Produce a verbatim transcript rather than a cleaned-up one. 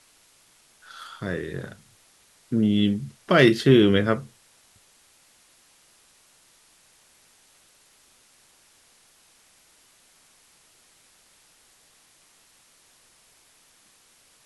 ใครอ่ะมีป้ายชื่อไหมครับ